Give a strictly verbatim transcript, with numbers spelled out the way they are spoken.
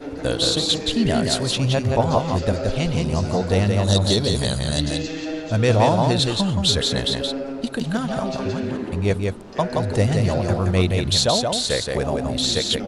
the six peanuts which he had bought with the penny Uncle Daniel had given him, and amid all his homesickness, he could not help wondering if Uncle Daniel ever made himself sick with only six